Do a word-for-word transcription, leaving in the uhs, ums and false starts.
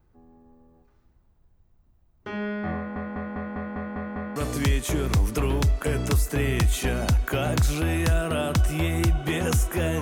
Вечер, вдруг эта встреча, как же я рад ей бесконечно.